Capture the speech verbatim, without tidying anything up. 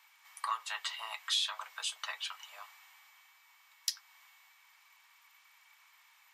Going to text. I'm going to put some text on here.